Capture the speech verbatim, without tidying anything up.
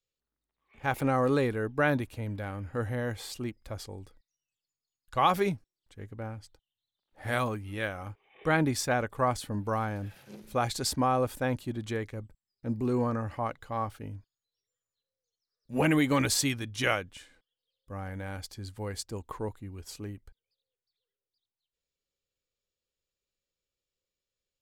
Half an hour later, Brandy came down, her hair sleep-tousled. "Coffee?" Jacob asked. "Hell yeah." Brandy sat across from Brian, flashed a smile of thank you to Jacob, and blew on her hot coffee. "When are we going to see the judge?" Brian asked, his voice still croaky with sleep.